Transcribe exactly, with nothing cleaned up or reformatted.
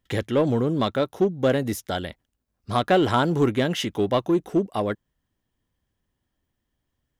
घेतलो म्हणून म्हाका खूब बरें दिसतालें. म्हाका ल्हान भुरग्यांक शिकोवपाकूय खूब आवड